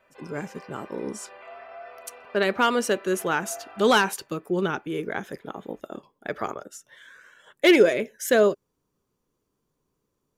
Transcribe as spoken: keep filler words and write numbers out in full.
graphic novels. But I promise that this last, the last book will not be a graphic novel, though. I promise. Anyway, so